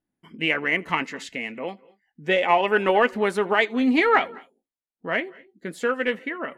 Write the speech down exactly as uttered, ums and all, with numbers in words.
the Iran-Contra scandal, that Oliver North was a right-wing hero, right? Conservative hero.